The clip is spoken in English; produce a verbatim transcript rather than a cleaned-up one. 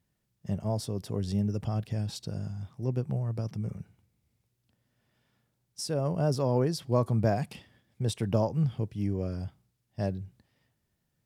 and also towards the end of the podcast, uh, a little bit more about the moon. So, as always, welcome back, Mister Dalton. Hope you uh, had